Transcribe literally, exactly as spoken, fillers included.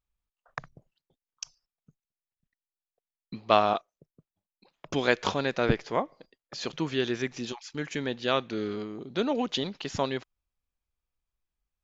Bah, pour être honnête avec toi, surtout via les exigences multimédia de, de nos routines qui sont